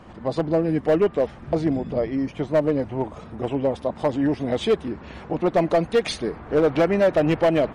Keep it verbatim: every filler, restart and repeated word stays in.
Возобновление полетов Азимута и исчезновение двух государств Абхазии и Южной Осетии, вот в этом контексте, это для меня это непонятно.